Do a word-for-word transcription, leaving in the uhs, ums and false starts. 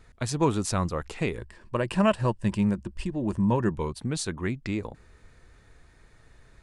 I suppose it sounds archaic, but I cannot help thinking that the people with motorboats miss a great deal.